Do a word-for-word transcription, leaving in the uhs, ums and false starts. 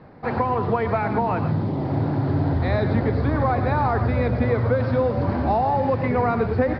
To crawl his way back on. As you can see right now, our T N T officials all looking around the tape.